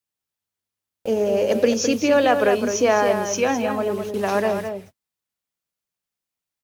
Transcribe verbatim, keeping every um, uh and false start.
Eh, en principio la provincia de Misiones, digamos, la legisladora